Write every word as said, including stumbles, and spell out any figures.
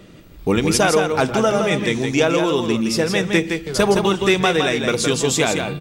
Polemizaron alturamente en un diálogo donde inicialmente se abordó el tema de la inversión social.